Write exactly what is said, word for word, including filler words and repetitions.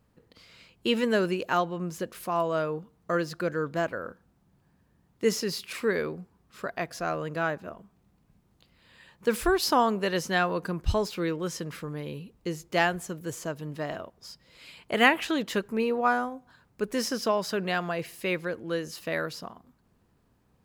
even though the albums that follow are as good or better. This is true for Exile in Guyville. The first song that is now a compulsory listen for me is Dance of the Seven Veils. It actually took me a while, but this is also now my favorite Liz Phair song.